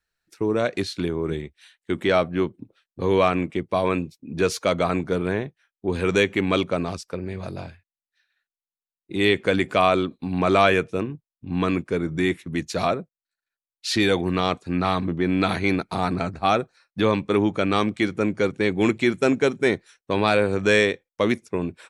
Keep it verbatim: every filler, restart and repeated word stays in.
हो रहा है इसलिए हो रही, क्योंकि आप जो भगवान के पावन जस का गान कर रहे हैं वो हृदय के मल का नाश करने वाला है। ये कलिकाल मलायतन मन कर देख विचार, श्री रघुनाथ नाम बिन नाहिन आन आधार। जब हम प्रभु का नाम कीर्तन करते हैं, गुण कीर्तन करते हैं, तो हमारे हृदय पवित्र होने,